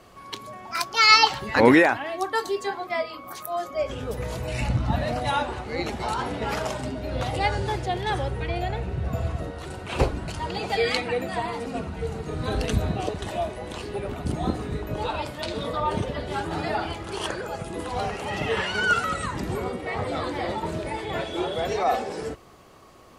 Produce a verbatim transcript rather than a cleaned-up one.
हो गया फोटो खींचो वो कह रही पोज दे रही हो। यार अंदर चलना बहुत पड़ेगा ना, चलना ही चलना है।